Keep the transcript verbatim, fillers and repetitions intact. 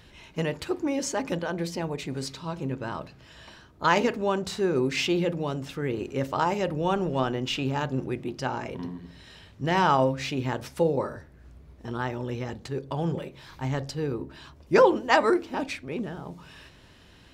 And it took me a second to understand what she was talking about. I had won two, she had won three. If I had won one and she hadn't, we'd be tied. Mm. Now she had four, and I only had two. Only. I had two. You'll never catch me now.